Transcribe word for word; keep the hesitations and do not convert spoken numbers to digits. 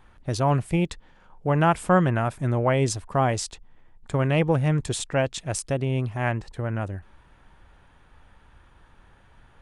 His own feet were not firm enough in the ways of Christ to enable him to stretch a steadying hand to another.